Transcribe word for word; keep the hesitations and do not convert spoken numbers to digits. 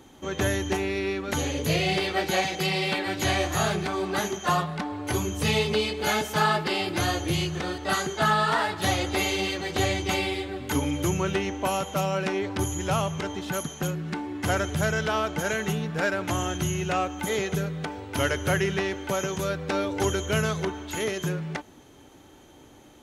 जय देव जय देव जय देव जय हनुमंता तुमचे नी प्रसादे नभिकृतांता जय देव जय देव दुमदुमली पाताळे उठिला प्रतिशब्द थरथरला धरणी धर्मानीला खेद कडकडीले पर्वत उडगण उच्छेद